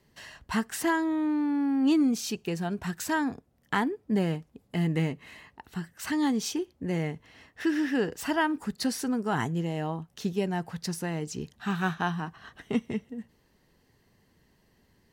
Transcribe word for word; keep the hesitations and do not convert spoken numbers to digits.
박상인 씨께서는 박상안? 네, 네. 박상한 씨? 네. 흐흐흐. 사람 고쳐 쓰는 거 아니래요. 기계나 고쳐 써야지. 하하하하.